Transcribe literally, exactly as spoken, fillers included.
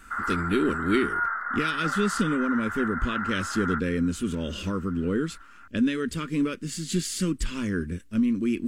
Something new and weird. Yeah, I was listening to one of my favorite podcasts the other day, and this was all Harvard lawyers, and they were talking about this is just so tired. I mean, we